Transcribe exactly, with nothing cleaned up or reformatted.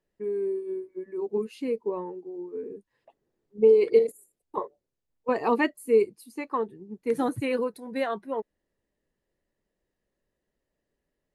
le le rocher quoi, en gros, heu, mais et c enfin, ouais, en fait, c'est tu sais quand tu es censé retomber un peu en